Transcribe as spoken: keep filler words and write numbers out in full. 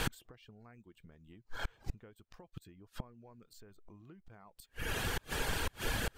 expression language menu and go to property, you'll find one that says loop out